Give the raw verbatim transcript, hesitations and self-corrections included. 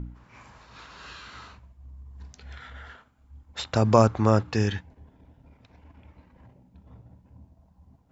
Стабат Матер.